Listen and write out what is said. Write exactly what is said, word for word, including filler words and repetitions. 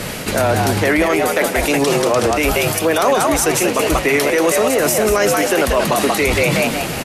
Uh, to carry on the fact-breaking work throughout the day. When I was researching Bak Kut Teh, there was only a few lines written about Bak Kut Teh.